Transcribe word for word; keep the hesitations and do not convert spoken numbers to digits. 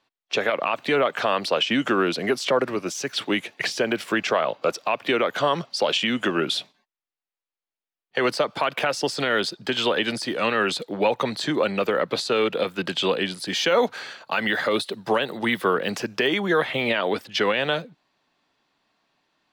Check out optio.com slash ugurus and get started with a six-week extended free trial. That's optio.com slash ugurus. Hey, what's up, podcast listeners, digital agency owners? Welcome to another episode of the Digital Agency Show. I'm your host, Brent Weaver, and today we are hanging out with Joanna